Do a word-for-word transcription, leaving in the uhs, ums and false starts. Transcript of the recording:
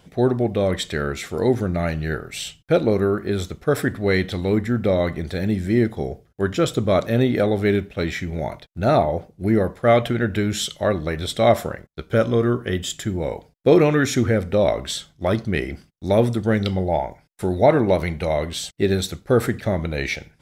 portable dog stairs for over nine years. PetLoader is the perfect way to load your dog into any vehicle or just about any elevated place you want. Now, we are proud to introduce our latest offering, the PetLoader H two O. Boat owners who have dogs, like me, love to bring them along. For water-loving dogs, it is the perfect combination.